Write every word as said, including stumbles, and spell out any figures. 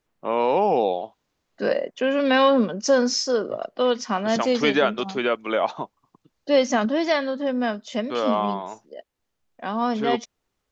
哦，对，就是没有什么正式的，都是藏在想这些推荐都推地方。荐不了。对，想推荐都推没有，全对屏密集。啊，然后你在只有